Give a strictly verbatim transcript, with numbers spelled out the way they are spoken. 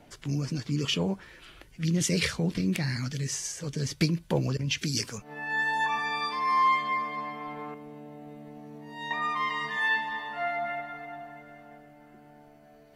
Es muss natürlich schon wie ein Echo geben oder ein, oder ein Ping-Pong oder ein Spiegel.